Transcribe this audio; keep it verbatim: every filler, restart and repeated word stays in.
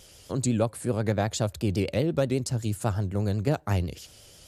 und die Lokführergewerkschaft G D L bei den Tarifverhandlungen geeinigt.